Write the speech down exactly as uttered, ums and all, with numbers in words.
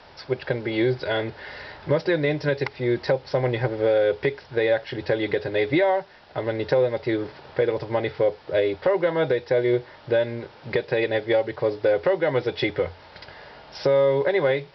which can be used. And mostly on the internet, if you tell someone you have a P I C, they actually tell you get an A V R, and when you tell them that you've paid a lot of money for a programmer, they tell you then get an A V R because the programmers are cheaper. So anyway,